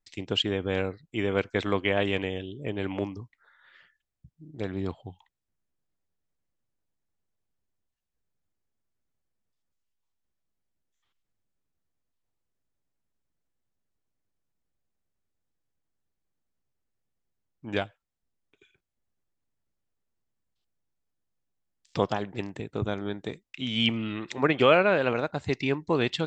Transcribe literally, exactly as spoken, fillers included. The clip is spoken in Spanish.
distintos y de ver, y de ver qué es lo que hay en el, en el mundo del videojuego. Ya, totalmente, totalmente. Y mm, bueno, yo ahora la verdad que hace tiempo, de hecho,